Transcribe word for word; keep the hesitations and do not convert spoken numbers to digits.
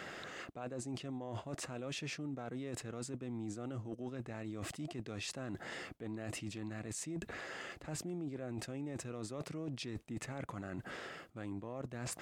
بعد از اینکه ماها تلاششون برای اعتراض به میزان حقوق دریافتی که داشتن به نتیجه نرسید، تصمیم میگیرن تا این اعتراضات رو جدی‌تر کنن و این بار دست